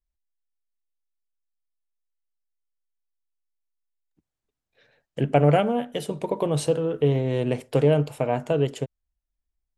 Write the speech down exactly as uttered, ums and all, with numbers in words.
El panorama es un poco conocer eh, la historia de Antofagasta. De hecho,